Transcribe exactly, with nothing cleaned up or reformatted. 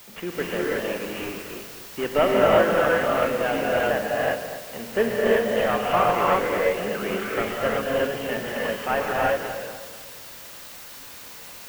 two percent negative. The above numbers are in two thousand seven, and since then, our poverty rate has increased from seven percent to five percent.